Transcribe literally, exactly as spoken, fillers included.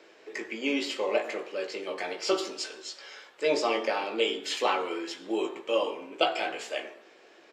It could be used for electroplating organic substances, things like uh, leaves, flowers, wood, bone, that kind of thing.